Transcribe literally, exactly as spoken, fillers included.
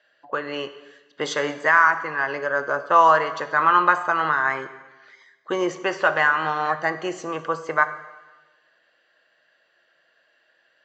quelli specializzati nelle graduatorie, eccetera, ma non bastano mai. Quindi spesso abbiamo tantissimi posti vacanti